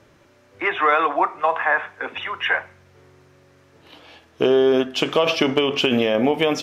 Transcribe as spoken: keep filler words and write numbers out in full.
Israel would not have a future. Yy, czy Kościół był, czy nie? Mówiąc